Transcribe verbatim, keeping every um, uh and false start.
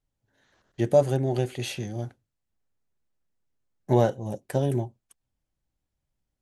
J'ai pas vraiment réfléchi, ouais. Ouais, ouais, carrément.